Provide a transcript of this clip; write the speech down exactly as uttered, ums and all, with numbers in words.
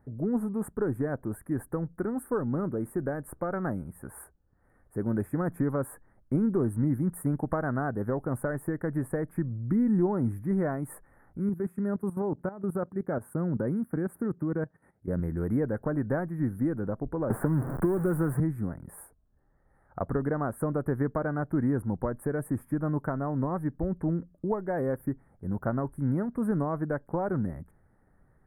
alguns dos projetos que estão transformando as cidades paranaenses. Segundo estimativas, em dois mil e vinte e cinco, o Paraná deve alcançar cerca de sete bilhões de reais em investimentos voltados à aplicação da infraestrutura e à melhoria da qualidade de vida da população em todas as regiões. A programação da T V Paraná Turismo pode ser assistida no canal nove ponto um U H F e no canal quinhentos e nove da Claro Net.